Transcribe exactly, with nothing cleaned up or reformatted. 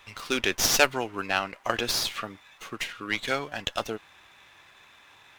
included several renowned artists from Puerto Rico and other